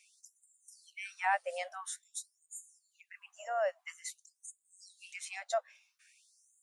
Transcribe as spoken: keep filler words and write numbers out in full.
ya teniendo su permitido desde su dos mil dieciocho.